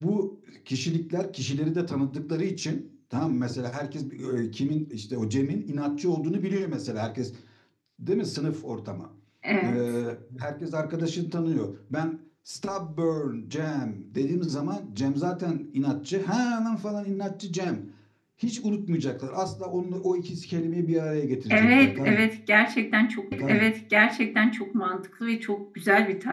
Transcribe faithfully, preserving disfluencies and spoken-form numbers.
Bu kişilikler kişileri de tanıdıkları için, tamam, mesela herkes e, kimin, işte o Cem'in inatçı olduğunu biliyor mesela herkes, değil mi, sınıf ortamı. Evet. Ee, herkes arkadaşını tanıyor. Ben stubborn Cem dediğim zaman Cem zaten inatçı. Ha lan falan, inatçı Cem. Hiç unutmayacaklar. Asla onu, o iki kelimeyi bir araya getirecekler. Evet, tamam. evet gerçekten çok tamam. evet gerçekten çok mantıklı ve çok güzel bir